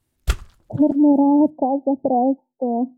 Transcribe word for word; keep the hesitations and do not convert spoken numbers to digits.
Tornerò a casa presto.